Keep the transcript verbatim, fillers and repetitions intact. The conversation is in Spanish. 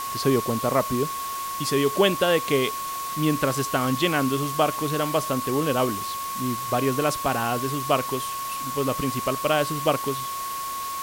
Entonces se dio cuenta rápido y se dio cuenta de que mientras estaban llenando esos barcos eran bastante vulnerables y varias de las paradas de esos barcos, pues la principal parada de esos barcos